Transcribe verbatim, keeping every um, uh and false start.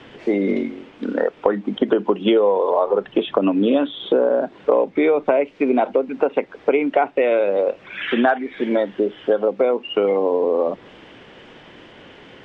η πολιτική του Υπουργείου Αγροτικής Οικονομίας, το οποίο θα έχει τη δυνατότητα σε, πριν κάθε συνάντηση με τις Ευρωπαίους